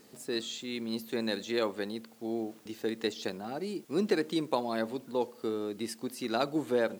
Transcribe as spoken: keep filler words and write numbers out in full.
Și ministrul energiei au venit cu diferite scenarii. Între timp au mai avut loc discuții la guvern